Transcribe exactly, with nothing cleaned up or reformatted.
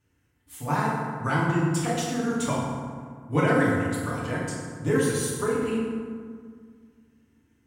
Flat, rounded, textured, or tall. Whatever your next project, there's a spray paint